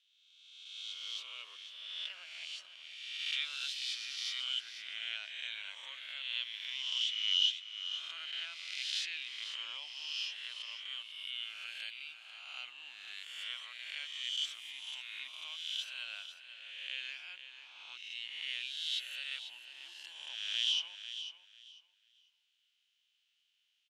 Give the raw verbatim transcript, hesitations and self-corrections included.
πάρα πολύ. Κλείνοντας τη συζήτησή μας με την κυρία Έλενα Κόρκα, μια μικρή υποσημείωση. Τώρα πια εξέλιπε και ο λόγος για τον οποίο οι Βρετανοί αρνούνται διαχρονικά την επιστροφή των λιπτών στην Ελλάδα. Έλεγαν ότι οι Έλληνες δεν έχουν ούτε το μέσο